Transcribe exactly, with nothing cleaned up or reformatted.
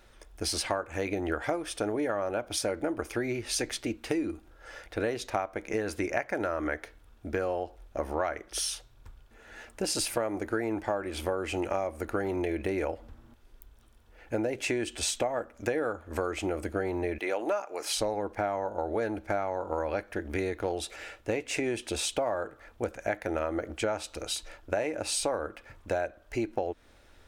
This is Hart Hagen, your host, and we are on episode number three sixty-two. Today's topic is the Economic Bill of Rights. This is from the Green Party's version of the Green New Deal. And they choose to start their version of the Green New Deal not with solar power or wind power or electric vehicles. They choose to start with economic justice. They assert that people